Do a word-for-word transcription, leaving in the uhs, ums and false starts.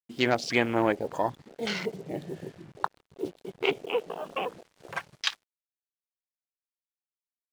You have to get in my wake-up call.